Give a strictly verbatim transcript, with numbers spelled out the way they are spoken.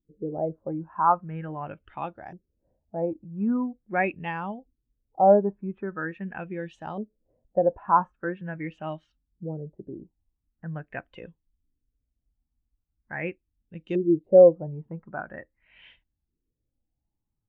of your life where you have made a lot of progress, right? You right now are the future version of yourself that a past version of yourself wanted to be and looked up to, right? It gives you chills when you think about it.